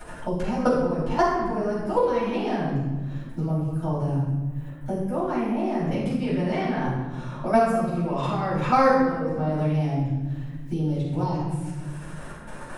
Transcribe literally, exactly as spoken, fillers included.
Oh, Pepper Boy, Pepper Boy, let go my hand, the monkey called out. Let go my hand and give me a banana, or else I'll give you a hard, hard blow with my other hand. The image black